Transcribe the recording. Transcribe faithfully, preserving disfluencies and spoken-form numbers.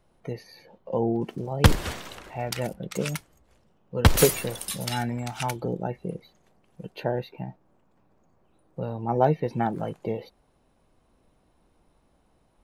this old light. Have that right there with a picture reminding me of how good life is. With a trash can. Well, my life is not like this.